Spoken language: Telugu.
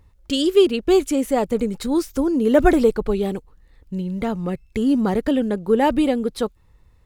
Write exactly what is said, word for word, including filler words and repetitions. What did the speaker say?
టీవీ రిపేర్ చేసే అతడిని చూస్తూ నిలబడలేకపోయాను. నిండా మట్టి, మరకలున్న గులాబీ రంగు చొక్